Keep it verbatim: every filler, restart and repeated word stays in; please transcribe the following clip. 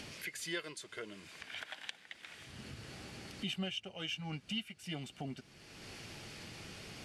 fixieren zu können. Ich möchte euch nun die Fixierungspunkte